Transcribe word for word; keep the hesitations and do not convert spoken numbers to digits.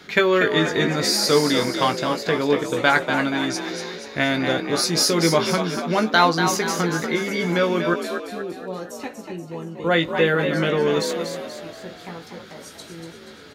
Killer is in the sodium content. Let's take a look at the back one of these, and uh, you'll see sodium one thousand six hundred eighty milligrams right there in the middle of this.